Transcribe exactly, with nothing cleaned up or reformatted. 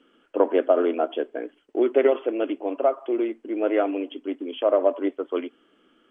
proprietarului în acest sens. Ulterior semnării contractului, Primăria Municipiului Timișoara va trebui să solicite